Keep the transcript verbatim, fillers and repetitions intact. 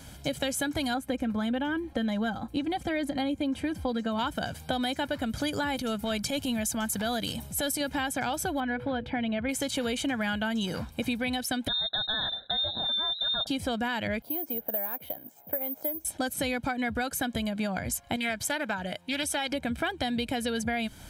If there's something else they can blame it on, then they will. Even if there isn't anything truthful to go off of, they'll make up a complete lie to avoid taking responsibility. Sociopaths are also wonderful at turning every situation around on you. If you bring up something you feel bad or accuse you for their actions. For instance, let's say your partner broke something of yours, and you're upset about it. You decide to confront them because it was very